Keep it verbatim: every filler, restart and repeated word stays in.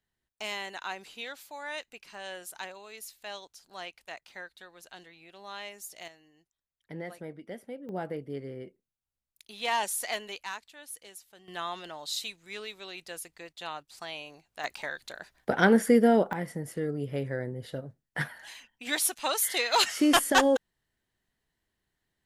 And I'm here for it because I always felt like that character was underutilized and And that's like maybe that's maybe why they did it. yes, and the actress is phenomenal. She really, really does a good job playing that character. But honestly, though, I sincerely hate her in this show. You're supposed to. She's so